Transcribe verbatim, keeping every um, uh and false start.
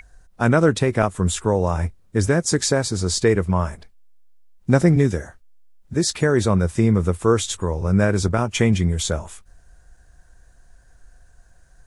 Another takeout from Scroll-I is that success is a state of mind. Nothing new there. This carries on the theme of the first scroll, and that is about changing yourself.